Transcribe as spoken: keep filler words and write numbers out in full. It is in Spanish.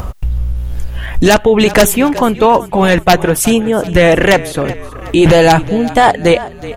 La publicación contó con el patrocinio de Repsol y de la Junta de